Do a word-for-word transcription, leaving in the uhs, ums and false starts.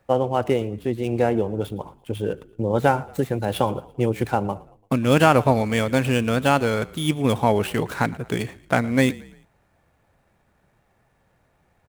大动画电影最近应该有那个什么，就是哪吒之前才上的，你有去看吗？哦，哪吒的话我没有，但是哪吒的第一部的话我是有看的，对，但那